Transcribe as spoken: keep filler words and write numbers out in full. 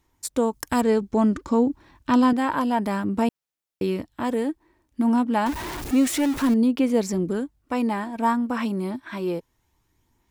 Stock आरो बन्डखौ आलादा आलादा बायनो हायो आरो नङाब्ला मिउचुयेल फान्डनि गेजेरजोंबो बायना रां बाहायनो हायो।